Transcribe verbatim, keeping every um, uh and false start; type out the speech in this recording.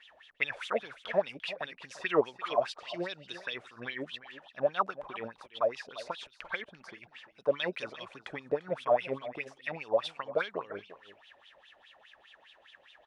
When a fruit is tonic and at considerable cost, he wanted the safe removed, and another put in its place of such potency that the makers offered to indemnify him against any loss from burglary.